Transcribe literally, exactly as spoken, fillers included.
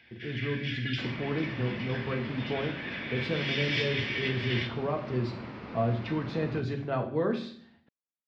Israel needs to be supported, no, no breaking point. If Senator Menendez is as corrupt as uh, George Santos, if not worse,